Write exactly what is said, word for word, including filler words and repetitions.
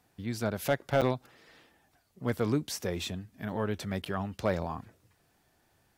Use that effect pedal with a loop station in order to make your own play along.